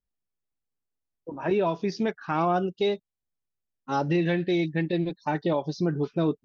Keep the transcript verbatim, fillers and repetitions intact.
तो भाई ऑफिस में खा वान के आधे घंटे एक घंटे में खा के ऑफिस में ढुकना